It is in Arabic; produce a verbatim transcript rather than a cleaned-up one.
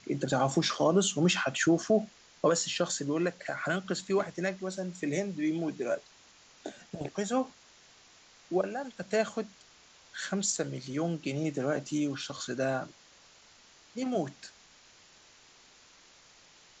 انت ما تعرفوش خالص ومش هتشوفه، وبس الشخص بيقول لك هننقذ في واحد هناك مثلا في الهند بيموت دلوقتي ننقذه، ولا انت تاخد خمسة مليون جنيه دلوقتي والشخص ده يموت؟